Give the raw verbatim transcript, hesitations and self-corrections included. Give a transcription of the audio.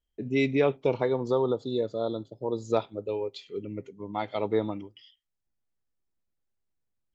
دي دي اكتر حاجه مزاوله فيها فعلا، في حوار الزحمه دوت، لما تبقى معاك عربيه مانوال.